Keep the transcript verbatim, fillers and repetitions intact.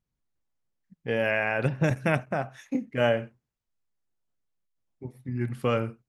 Ja, geil. Auf jeden Fall.